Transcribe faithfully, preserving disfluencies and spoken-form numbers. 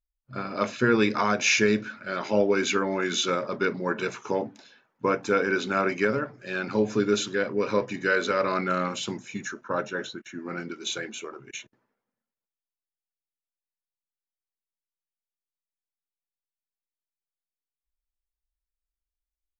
uh, a fairly odd shape. Uh, hallways are always uh, a bit more difficult, but uh, it is now together, and hopefully this will, get, will help you guys out on uh, some future projects that you run into the same sort of issue.